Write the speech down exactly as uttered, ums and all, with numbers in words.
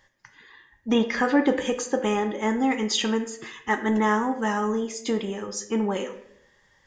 The cover depicts the band and their instruments at Monnow Valley Studios in Wales.